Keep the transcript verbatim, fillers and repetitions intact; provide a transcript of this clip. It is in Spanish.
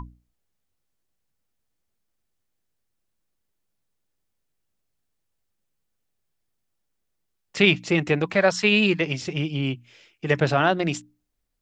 Sí, sí, entiendo que era así y le, y, y- y- y le empezaron a administrar